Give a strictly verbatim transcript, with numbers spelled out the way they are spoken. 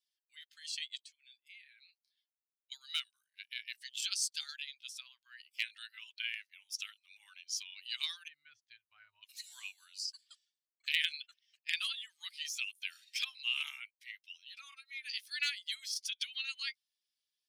We appreciate you tuning in. But remember, if you're just starting to celebrate, you can't drink all day if you don't start in the morning. So you already missed it by about four hours. And and all you rookies out there, come on, people. You know what I mean? If you're not used to doing it like